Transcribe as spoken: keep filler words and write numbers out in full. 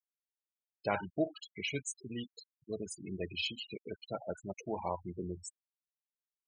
Da die Bucht geschützt liegt, wurde sie in der Geschichte öfter als Naturhafen benutzt.